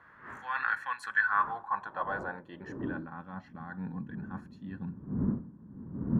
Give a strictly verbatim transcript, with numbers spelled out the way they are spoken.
Juan Alfonso de Haro konnte dabei seinen Gegenspieler Lara schlagen und inhaftieren.